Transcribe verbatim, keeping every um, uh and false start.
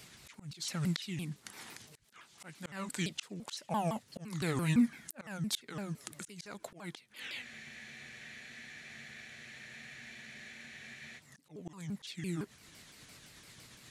twenty seventeen. Right now the talks are ongoing and uh, these are quite all into